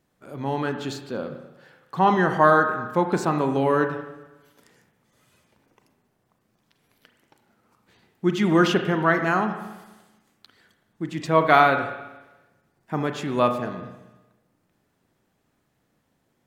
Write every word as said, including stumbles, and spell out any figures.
a moment just to calm your heart and focus on the Lord. Would you worship him right now? Would you tell God how much you love him?